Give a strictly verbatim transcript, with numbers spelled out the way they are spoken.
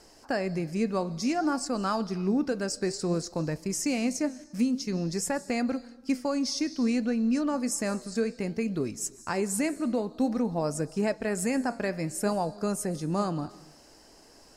É devido ao Dia Nacional de Luta das Pessoas com Deficiência, vinte e um de setembro, que foi instituído em mil novecentos e oitenta e dois. A exemplo do Outubro Rosa, que representa a prevenção ao câncer de mama,